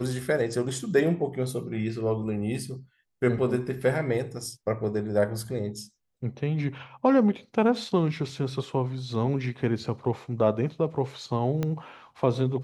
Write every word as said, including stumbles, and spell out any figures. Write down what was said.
diferentes. Eu estudei um pouquinho sobre isso logo no início, para eu poder Uhum. ter ferramentas para poder lidar com os clientes. Entendi. Olha, é muito interessante assim, essa sua visão de querer se aprofundar dentro da profissão, fazendo